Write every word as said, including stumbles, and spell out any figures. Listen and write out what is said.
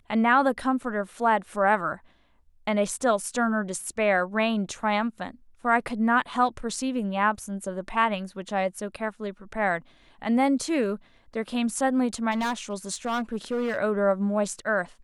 And now the Comforter fled forever, and a still sterner despair reigned triumphant, for I could not help perceiving the absence of the paddings which I had so carefully prepared. And then, too, there came suddenly to my nostrils the strong peculiar odor of moist earth,